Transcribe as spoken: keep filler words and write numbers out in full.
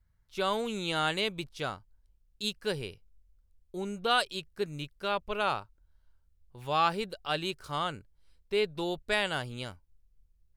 च'ऊं ञ्याणें बिच्चा इक हे, उं'दा इक निक्का भ्राऽ वाहिद अली खान ते दो भैनां हियां।